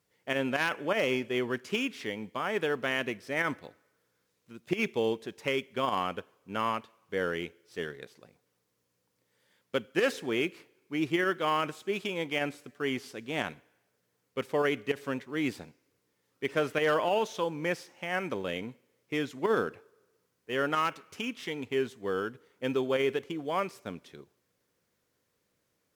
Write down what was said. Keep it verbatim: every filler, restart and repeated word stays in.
And in that way, they were teaching, by their bad example, the people to take God not very seriously. But this week, we hear God speaking against the priests again, but for a different reason, because they are also mishandling his word. They are not teaching his word in the way that he wants them to.